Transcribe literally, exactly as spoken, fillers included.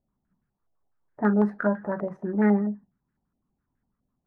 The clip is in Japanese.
楽しかったですね。